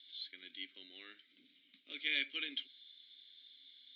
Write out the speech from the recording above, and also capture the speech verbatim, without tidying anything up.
Just gonna depot more. Okay, I put in...